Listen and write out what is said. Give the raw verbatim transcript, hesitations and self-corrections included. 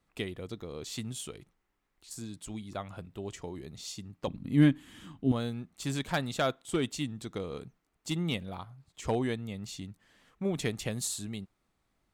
给的这个薪水是足以让很多球员心动的。因为我们其实看一下最近这个今年啦，球员年薪目前前十名，